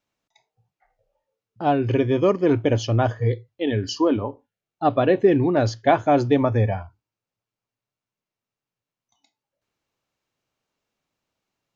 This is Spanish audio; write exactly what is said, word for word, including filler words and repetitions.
Alrededor del personaje, en el suelo, aparecen unas cajas de madera.